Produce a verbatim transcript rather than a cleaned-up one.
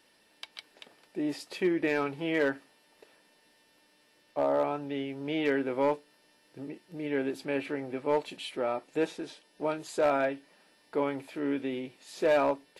These two down here are on the meter, the volt, the meter that's measuring the voltage drop. This is one side going through the cell